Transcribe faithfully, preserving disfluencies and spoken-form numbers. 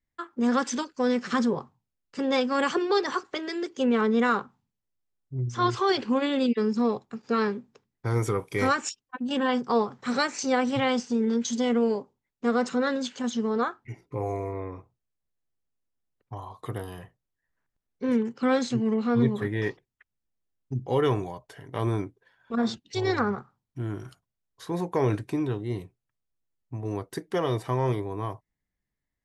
아, 내가 주도권을 가져와. 근데 이거를 한 번에 확 뺏는 느낌이 아니라 음, 서서히 돌리면서 약간 다 자연스럽게. 같이 이야기를 할, 어, 다 같이 이야기를 할 수 있는 주제로 내가 전환을 시켜주거나, 어, 아, 그래. 음, 그런 식으로 하는 이게 것 되게 같아. 어려운 것 같아. 나는, 아, 쉽지는 어, 않아. 음, 소속감을 느낀 적이 뭔가 특별한 상황이거나